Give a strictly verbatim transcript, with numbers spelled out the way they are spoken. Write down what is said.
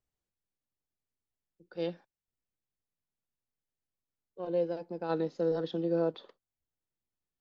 Okay. Oh nee, sag mir gar nichts, das habe ich noch nie gehört.